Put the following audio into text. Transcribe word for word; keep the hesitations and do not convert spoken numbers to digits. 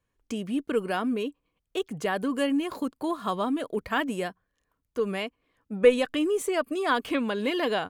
T V programme میں ایک جادوگر نے خود کو ہوا میں اٹھا دیا تو میں بے یقینی سے اپنی آنکھیں ملنے لگا۔